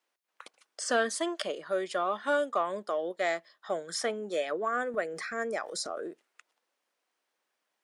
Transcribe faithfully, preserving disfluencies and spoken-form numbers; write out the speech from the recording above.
上星期去咗香港島嘅洪聖爺灣泳灘游水